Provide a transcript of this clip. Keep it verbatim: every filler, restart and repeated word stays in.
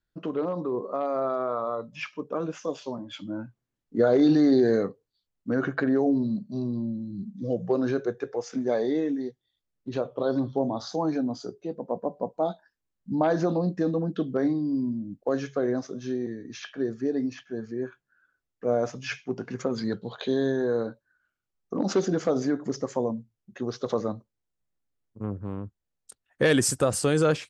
aventurando a disputar licitações, né? E aí ele meio que criou um, um, um robô no G P T para auxiliar ele, e já traz informações, já não sei o quê, papapá, papá. Mas eu não entendo muito bem qual a diferença de escrever e escrever para essa disputa que ele fazia, porque eu não sei se ele fazia o que você está falando, o que você está fazendo. Uhum. É, licitações, acho